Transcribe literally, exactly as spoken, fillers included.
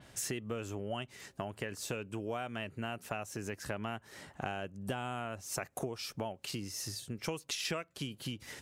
ses besoins. Donc, elle se doit maintenant de faire ses excréments euh, dans sa couche. Bon, qui, c'est une chose qui choque, qui, qui